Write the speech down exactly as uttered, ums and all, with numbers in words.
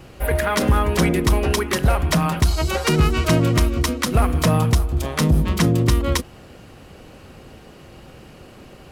African man with the tongue with the lamba. Lamba.